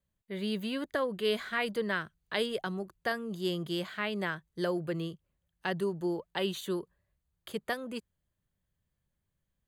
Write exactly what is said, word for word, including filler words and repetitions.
review ꯇꯧꯒꯦ ꯍꯥꯏꯗꯨꯅ ꯑꯩ ꯑꯃꯨꯛꯇꯪ ꯌꯦꯡꯒꯦ ꯍꯥꯏꯅ ꯂꯧꯕꯅꯤ, ꯑꯗꯨꯕꯨ ꯑꯩꯁꯨ ꯈꯤꯇꯪꯗꯤ